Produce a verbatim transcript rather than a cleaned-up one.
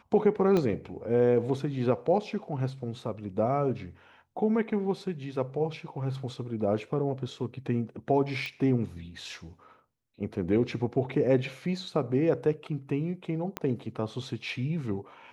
Porque, por exemplo, é, você diz aposte com responsabilidade. Como é que você diz aposte com responsabilidade para uma pessoa que tem, pode ter um vício? Entendeu? Tipo, porque é difícil saber até quem tem e quem não tem, quem está suscetível